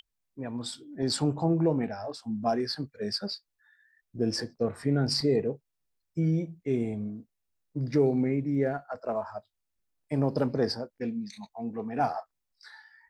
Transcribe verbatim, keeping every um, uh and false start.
digamos, es un conglomerado, son varias empresas del sector financiero y eh, yo me iría a trabajar en otra empresa del mismo conglomerado.